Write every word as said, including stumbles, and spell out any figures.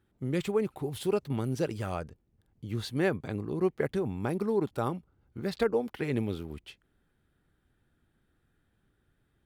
مےٚ چھ وُنہِ خوبصورت منظر یاد یُس مےٚ بنگلورو پیٹھٕ منگلورو تام وسٹاڈوم ٹرینہِ منٛز وُچھ ۔